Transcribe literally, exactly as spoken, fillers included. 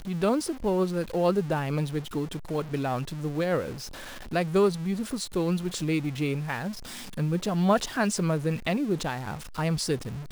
You don't suppose that all the diamonds which go to court belong to the wearers, like those beautiful stones which Lady Jane has, and which are much handsomer than any which I have, I am certain.